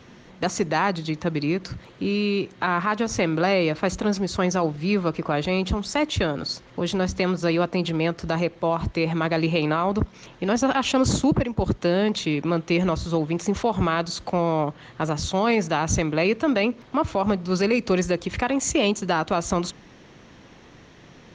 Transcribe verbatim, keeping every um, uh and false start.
da cidade de Itabirito, e a Rádio Assembleia faz transmissões ao vivo aqui com a gente há uns sete anos. Hoje nós temos aí o atendimento da repórter Magali Reinaldo e nós achamos super importante manter nossos ouvintes informados com as ações da Assembleia e também uma forma dos eleitores daqui ficarem cientes da atuação dos